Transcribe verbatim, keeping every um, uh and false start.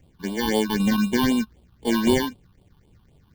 the world and I'm doing a world